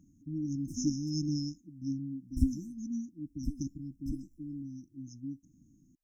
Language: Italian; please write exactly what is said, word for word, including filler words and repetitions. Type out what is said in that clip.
più anziana di un, dei giovani o perché proprio come in Svizzera